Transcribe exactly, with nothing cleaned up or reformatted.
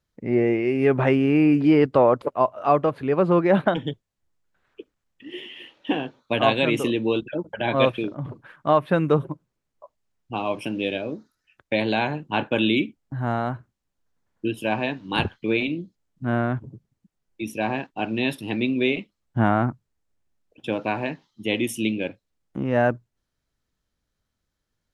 ये ये भाई, ये तो आउट ऑफ सिलेबस हो गया। पटाखा ऑप्शन दो। इसीलिए बोल रहा हूँ पटाखा टू। ऑप्शन ऑप्शन दो। हाँ ऑप्शन दे रहा हूँ। पहला है हार्पर ली। हाँ। दूसरा है मार्क ट्वेन। हाँ। तीसरा है अर्नेस्ट हेमिंगवे। हाँ। चौथा है जेडी स्लिंगर। यार,